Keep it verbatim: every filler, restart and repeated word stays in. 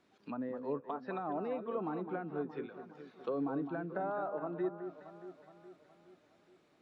মানে ওর পাশে না অনেকগুলো মানি প্ল্যান্ট হয়েছিল, তো ওই মানি প্ল্যান্টটা ওখান দিয়ে